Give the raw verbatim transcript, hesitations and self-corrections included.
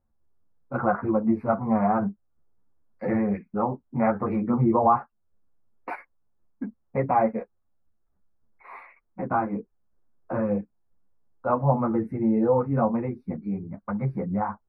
หลักๆคือมันดิสรับงานเออแล้วงานตัวเองก็มีปะวะให้ตายเถอะให้ตายเถอะเออแล้วพอมันเป็นซีนาริโอที่เราไม่ได้เขียนเองเนี่ยมันก็เขียนยาก